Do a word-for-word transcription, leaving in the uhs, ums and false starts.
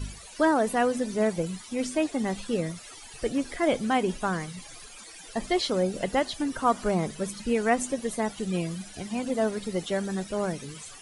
Well, as I was observing, you're safe enough here, but you've cut it mighty fine. Officially, a Dutchman called Brandt was to be arrested this afternoon and handed over to the German authorities.